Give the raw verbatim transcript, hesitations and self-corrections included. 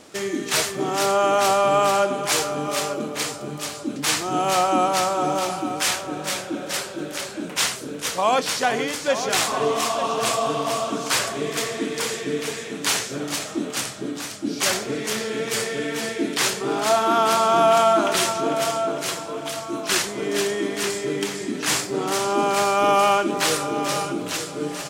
کاش شهید بشم.